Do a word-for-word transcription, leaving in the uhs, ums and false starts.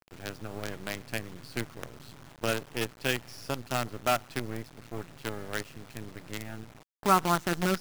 It has no way of maintaining the sucrose. But it takes sometimes about two weeks before deterioration can begin. Rob Moss says most